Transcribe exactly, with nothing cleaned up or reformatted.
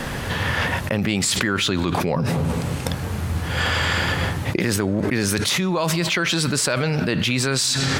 and being spiritually lukewarm. It is the it is the two wealthiest churches of the seven that Jesus